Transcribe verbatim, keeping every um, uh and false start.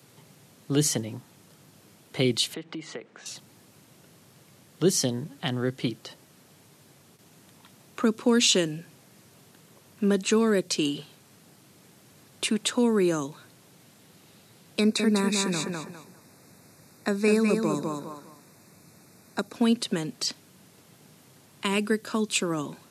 Listening. Page fifty-six. Listen and repeat. Proportion. Majority. Tutorial. International. International. Available. Available. Appointment. Agricultural.